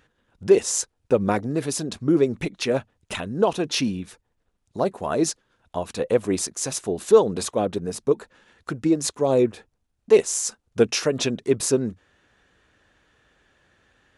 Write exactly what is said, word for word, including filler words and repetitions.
This, the magnificent moving picture cannot achieve. Likewise, after every successful film described in this book could be inscribed, This, the trenchant Ibsen